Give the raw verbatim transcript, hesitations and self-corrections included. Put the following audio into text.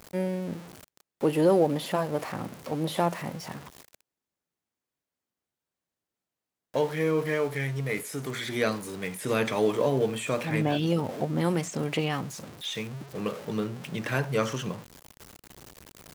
嗯，我觉得我们需要一个谈，我们需要谈一下。OK OK OK， 你每次都是这个样子，每次都来找我说，哦，我们需要谈一谈。没有，我没有每次都是这个样子。行，我们我们你谈，你要说什么？